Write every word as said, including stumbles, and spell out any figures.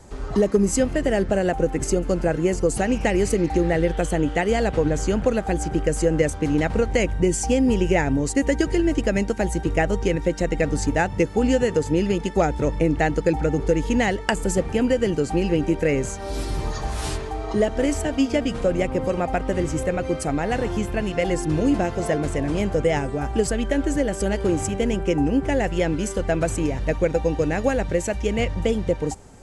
La Comisión Federal para la Protección contra Riesgos Sanitarios emitió una alerta sanitaria a la población por la falsificación de aspirina Protec de cien miligramos. Detalló que el medicamento falsificado tiene fecha de caducidad de julio de dos mil veinticuatro, en tanto que el producto original hasta septiembre del dos mil veintitrés. La presa Villa Victoria, que forma parte del sistema Cutzamala, registra niveles muy bajos de almacenamiento de agua. Los habitantes de la zona coinciden en que nunca la habían visto tan vacía. De acuerdo con Conagua, la presa tiene veinte por ciento.